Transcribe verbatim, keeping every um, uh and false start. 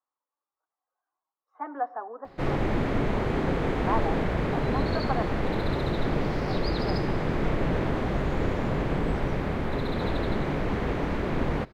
Sembla asseguda que ara es mostra per aquí.